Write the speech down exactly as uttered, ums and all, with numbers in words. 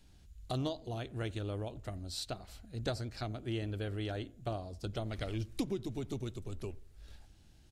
are not like regular rock drummers' stuff. It doesn't come at the end of every eight bars. The drummer goes dub dub dub dub dub.